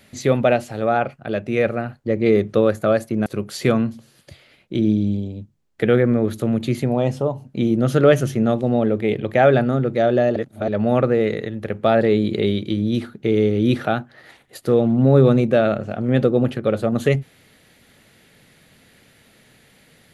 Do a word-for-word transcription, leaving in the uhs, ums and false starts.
misión para salvar a la Tierra, ya que todo estaba destinado a destrucción. Y creo que me gustó muchísimo eso. Y no solo eso, sino como lo que, lo que habla, ¿no? Lo que habla del, del amor de, entre padre y, e- y hij- eh, hija. Estuvo muy bonita. O sea, a mí me tocó mucho el corazón. No sé